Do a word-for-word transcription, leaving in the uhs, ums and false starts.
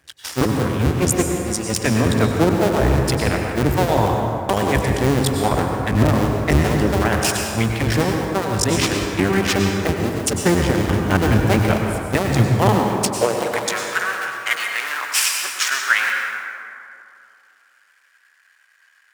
Blueberry is the easiest and most affordable way to get a beautiful lawn. All you have to do is water and mow, and they'll do the rest. Weed control, fertilization, aeration, and it's a thing you might not even think of. They'll do all of it, or you can do anything else. True Green.